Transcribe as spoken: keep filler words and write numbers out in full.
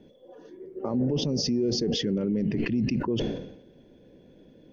Ambos han sido excepcionalmente críticos